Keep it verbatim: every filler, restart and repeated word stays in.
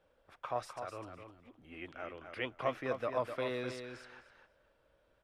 Of course, I don't, you, I don't drink coffee at the office.